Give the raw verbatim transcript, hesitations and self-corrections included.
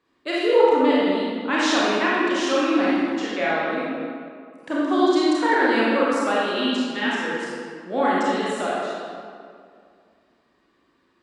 If you will permit me, I shall be happy to show you my picture gallery, composed entirely of works by the ancient masters, warranted as such.